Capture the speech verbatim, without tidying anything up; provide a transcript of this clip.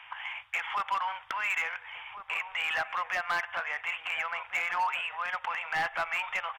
Eh, fue por un Twitter eh, de la propia Marta Beatriz que yo me entero y bueno, pues inmediatamente nos